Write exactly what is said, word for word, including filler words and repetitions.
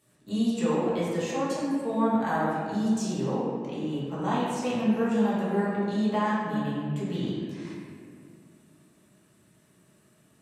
이조 is the shortened form of 이지요, the polite statement version of the verb 이다, meaning to be.